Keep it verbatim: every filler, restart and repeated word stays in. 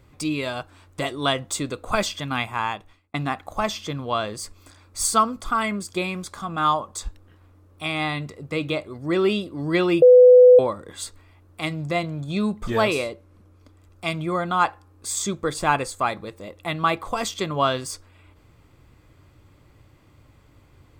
idea that led to the question I had, and that question was, sometimes games come out and they get really, really scores, and then you play yes. it and you're not super satisfied with it. And my question was,